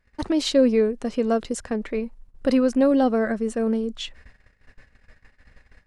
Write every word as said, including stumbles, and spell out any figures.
That may show you that he loved his country, but he was no lover of his own age.